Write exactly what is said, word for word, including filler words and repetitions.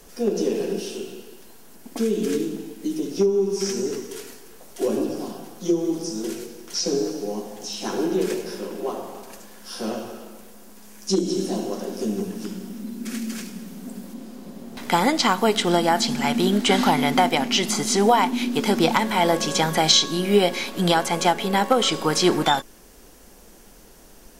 各界人士对于一个优质文化、优质生活强烈的渴望和尽起在我的一个努力。感恩茶会除了邀请来宾、捐款人代表致辞之外，也特别安排了即将在十一月应邀参加 Pina Bausch 国际舞蹈